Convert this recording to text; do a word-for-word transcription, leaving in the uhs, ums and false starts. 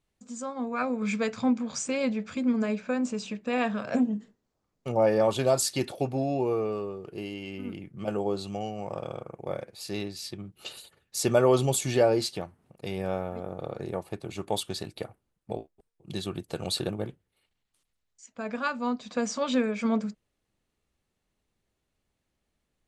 se disant: «Waouh, je vais être remboursée du prix de mon iPhone, c'est super». Ouais, en général, ce qui est trop beau euh, Mmh. et malheureusement, euh, ouais, c'est c'est c'est malheureusement sujet à risque. Et, Oui, euh, et en fait, je pense que c'est le cas. Bon, désolé de t'annoncer la nouvelle. c'est pas grave, hein, de toute façon, je je m'en doute.